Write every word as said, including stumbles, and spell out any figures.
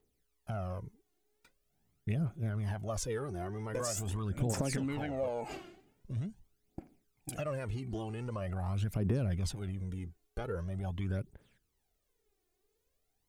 Um, yeah, I mean, I have less air in there. I mean, my it's, garage was really cool. It's, it's like a moving cold. wall. Mm-hmm. I don't have heat blown into my garage. If I did, I guess it would even be better. Maybe I'll do that